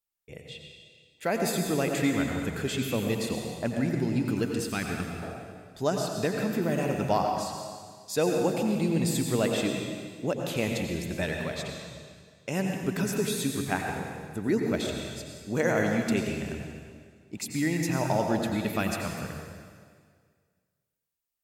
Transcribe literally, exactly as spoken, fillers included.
Try the Superlight Tree Runner with a cushy foam midsole and breathable eucalyptus fiber. Plus, they're comfy right out of the box. So, what can you do in a Superlight shoe? What can't you do is the better question. And because they're super packable, the real question is, where are you taking them? Experience how Allbirds redefines comfort.